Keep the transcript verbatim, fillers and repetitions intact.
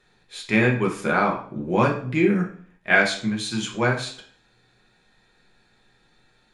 Stand without what, dear? Asked Missus West.